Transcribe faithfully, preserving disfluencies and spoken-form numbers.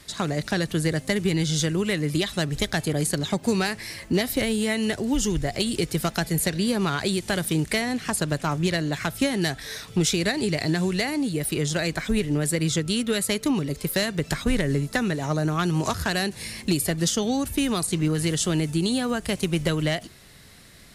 حول إقالة وزير التربية ناجي جلول الذي يحظى بثقة رئيس الحكومة، نافيا وجود أي اتفاقات سرية مع أي طرف كان حسب تعبير الحفيان، مشيرا إلى أنه لا نية في إجراء تحوير وزاري جديد وسيتم الاكتفاء بالتحوير الذي تم الإعلان عنه مؤخرا لسد الشغور في منصب وزير الشؤون الدينية وكاتب الدولة.